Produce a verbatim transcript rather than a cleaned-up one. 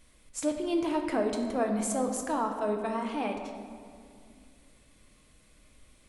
slipping into her coat and throwing a silk scarf over her head.